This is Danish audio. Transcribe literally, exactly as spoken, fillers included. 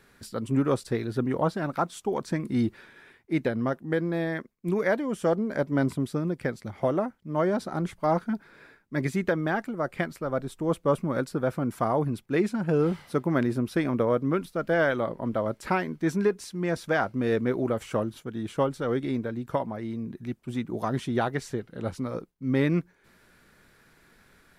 sådan nytårstale, som jo også er en ret stor ting i, i Danmark. Men øh, nu er det jo sådan, at man som siddende kansler holder Neujahrsansprache. Man kan sige, at da Merkel var kansler, var det store spørgsmål altid, hvad for en farve hendes blazer havde. Så kunne man ligesom se, om der var et mønster der, eller om der var et tegn. Det er sådan lidt mere svært med, med Olaf Scholz, fordi Scholz er jo ikke en, der lige kommer i en lige pludselig orange jakkesæt eller sådan noget. Men